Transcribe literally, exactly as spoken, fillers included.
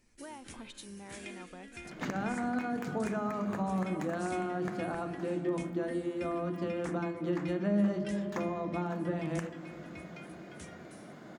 Where? Questioned Mary and Albert. شاید خدا خواهد سبت دختریات بنج دلش با قلبه